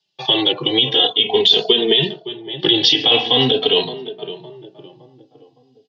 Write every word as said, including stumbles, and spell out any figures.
Font de cromita i, conseqüentment, principal font de crom.